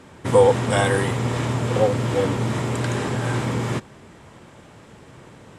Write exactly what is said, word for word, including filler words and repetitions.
volt battery. And